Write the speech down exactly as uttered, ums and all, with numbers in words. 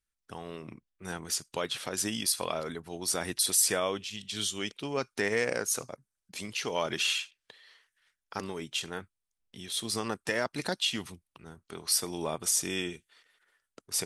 Então, né, você pode fazer isso, falar, olha, eu vou usar a rede social de dezoito até, sei lá, vinte horas à noite, né? Isso usando até aplicativo, né? Pelo celular você, você